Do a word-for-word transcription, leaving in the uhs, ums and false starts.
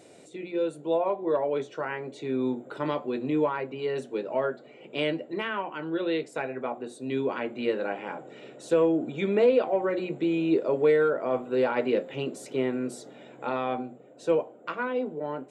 Studios blog, we're always trying to come up with new ideas with art, and now I'm really excited about this new idea that I have. So you may already be aware of the idea of paint skins. Um, so I want